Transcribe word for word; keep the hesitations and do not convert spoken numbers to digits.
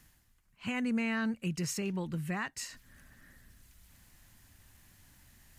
handyman, a disabled vet.